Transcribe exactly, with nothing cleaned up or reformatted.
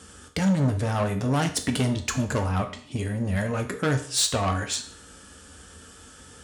Down in the valley, the lights began to twinkle out here and there like Earth stars.